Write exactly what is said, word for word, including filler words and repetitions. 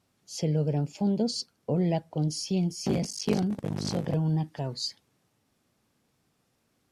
Se logran fondos o la concienciación sobre una causa.